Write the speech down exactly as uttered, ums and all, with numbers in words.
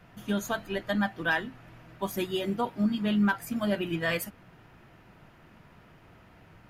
Prodigioso atleta natural, poseyendo un nivel máximo de habilidades acrobáticas.